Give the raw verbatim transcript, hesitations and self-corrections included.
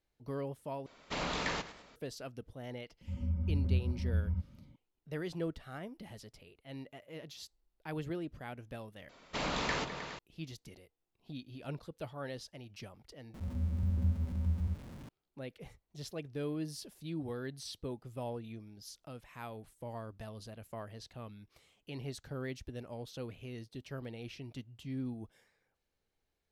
girl falling to the surface of the planet in danger, there is no time to hesitate. And I just, I was really proud of Bell there. He just did it. He he unclipped the harness and he jumped. And like, just like those few words spoke volumes of how far Bell Zettifar has come in his courage, but then also his determination to do